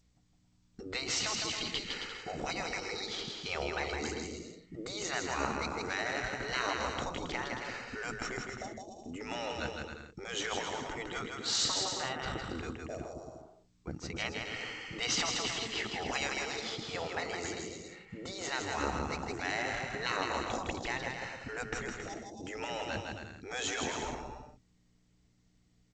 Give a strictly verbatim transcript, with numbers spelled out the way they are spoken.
Des scientifiques au Royaume-Uni et en Malaisie disent avoir découvert l'arbre tropical le plus haut du monde, mesurant plus de cent mètres de haut. Once again, des scientifiques au Royaume-Uni et en Malaisie disent avoir découvert l'arbre tropical le plus haut du monde, mesurant